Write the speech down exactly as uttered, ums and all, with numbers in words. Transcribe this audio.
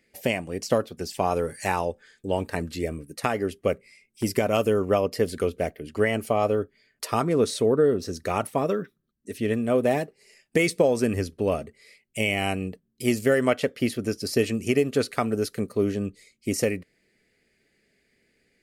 family. It starts with his father, Al, longtime G M of the Tigers, but he's got other relatives. It goes back to his grandfather. Tommy Lasorda was his godfather, if you didn't know that. Baseball is in his blood, and he's very much at peace with this decision. He didn't just come to this conclusion. He said he